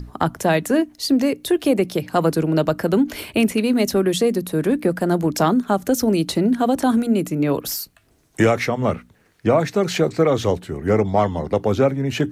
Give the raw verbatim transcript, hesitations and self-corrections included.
aktardı. Şimdi Türkiye'deki hava durumuna bakalım. N T V Meteoroloji Editörü Gökhan Abur'dan hafta sonu için hava tahminini dinliyoruz. İyi akşamlar. Yağışlar sıcaklıkları azaltıyor. Yarın Marmara'da, pazar günü ise